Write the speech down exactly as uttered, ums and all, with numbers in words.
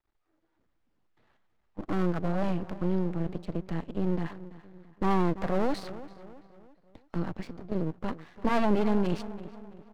nggak uh, boleh, pokoknya nggak boleh diceritain dah. Nah terus uh, apa sih tadi lupa. Nah yang di Indonesia